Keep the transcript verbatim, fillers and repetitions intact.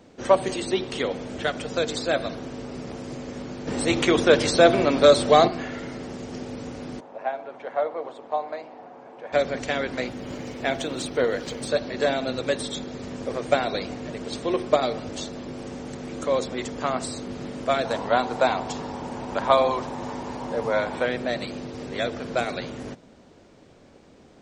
Prophet Ezekiel, chapter thirty-seven. Ezekiel thirty-seven and verse one. The hand of Jehovah was upon me. Jehovah carried me out in the spirit and set me down in the midst of a valley, and it was full of bones. He caused me to pass by them round about. Behold, there were very many in the open valley.